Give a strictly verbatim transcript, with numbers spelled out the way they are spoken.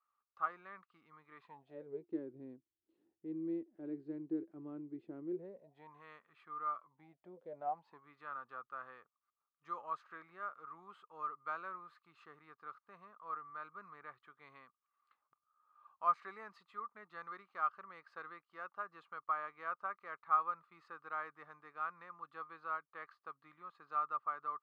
Thai land کی immigration jail میں قید ہیں۔ ان میں الیگزینڈر امان بھی شامل ہے جنہیں شورا بی ٹو کے نام سے بھی جانا جاتا ہے، جو آسٹریلیا، روس اور بیلاروس کی شہریت رکھتے ہیں اور میلبرن میں رہ چکے ہیں۔ آسٹریلیا انسٹیٹیوٹ نے جنوری کے آخر میں ایک سروے کیا تھا جس میں پایا گیا تھا کہ اٹھاون فیصد رائے دہندگان نے مجوزہ ٹیکس تبدیلیوں سے زیادہ فائدہ